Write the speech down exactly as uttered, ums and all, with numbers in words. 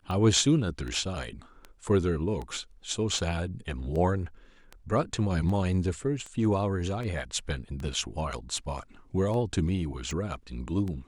I was soon at their side, for their looks, so sad and worn, brought to my mind the first few hours I had spent in this wild spot, where all to me was wrapped in gloom.